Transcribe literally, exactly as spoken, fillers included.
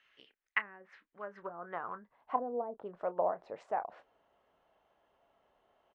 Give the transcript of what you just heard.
as was well known, had a liking for Lawrence herself.